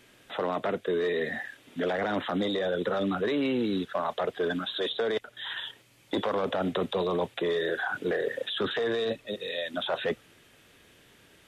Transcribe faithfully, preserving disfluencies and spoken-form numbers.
forma parte de, de la gran familia del Real Madrid y forma parte de nuestra historia. Y por lo tanto todo lo que le sucede eh, nos afecta.